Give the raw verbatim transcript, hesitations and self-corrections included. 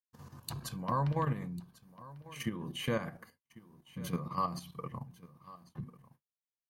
Tomorrow morning, tomorrow morning she will check she will check into the hospital. Into the hospital.